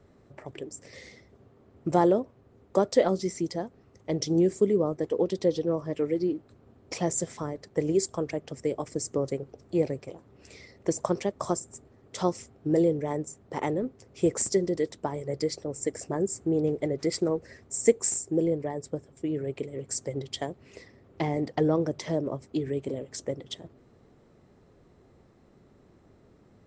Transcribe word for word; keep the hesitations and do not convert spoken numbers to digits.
problems. Valo got to L G SETA and knew fully well that the Auditor General had already classified the lease contract of their office building irregular. This contract costs twelve million rands per annum. He extended it by an additional six months, meaning an additional six million rands worth of irregular expenditure and a longer term of irregular expenditure.